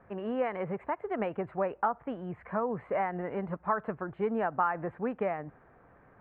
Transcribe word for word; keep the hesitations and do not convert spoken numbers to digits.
Ian is expected to make its way up the East Coast and into parts of Virginia by this weekend.